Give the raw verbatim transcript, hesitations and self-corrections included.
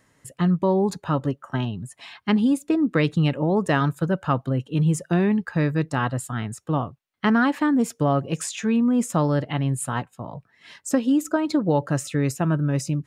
and bold public claims, and he's been breaking it all down for the public in his own COVID data science blog. And I found this blog extremely solid and insightful. So he's going to walk us through some of the most